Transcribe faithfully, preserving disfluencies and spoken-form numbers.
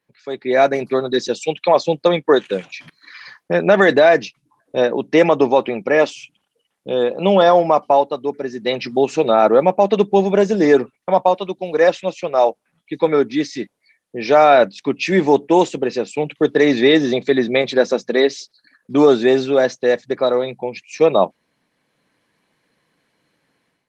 que foi criada em torno desse assunto, que é um assunto tão importante. É, na verdade, é, o tema do voto impresso é, não é uma pauta do presidente Bolsonaro, é uma pauta do povo brasileiro, é uma pauta do Congresso Nacional, que, como eu disse, já discutiu e votou sobre esse assunto por três vezes. Infelizmente, dessas três, duas vezes o S T F declarou inconstitucional.